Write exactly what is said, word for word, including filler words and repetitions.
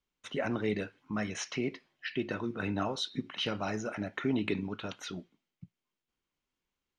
Die Anrede „Majestät“ steht darüber hinaus üblicherweise einer Königinmutter zu.